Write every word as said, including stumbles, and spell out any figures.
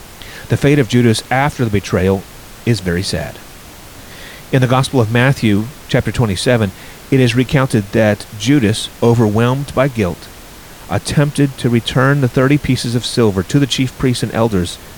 The fate of Judas after the betrayal is very sad. In the Gospel of Matthew, chapter twenty-seven, it is recounted that Judas, overwhelmed by guilt, attempted to return the thirty pieces of silver to the chief priests and elders